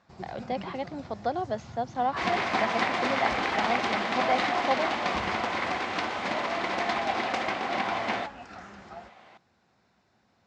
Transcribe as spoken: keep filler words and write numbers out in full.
قُلت لك الحاجات المفضلة، بس أنا بصراحة باحب كل الأكل العادي يعني باحب أكل الطبق.